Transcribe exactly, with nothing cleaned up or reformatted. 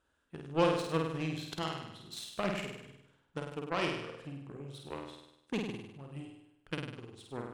It was of these times especially that the writer of Hebrews was thinking when he penned those words.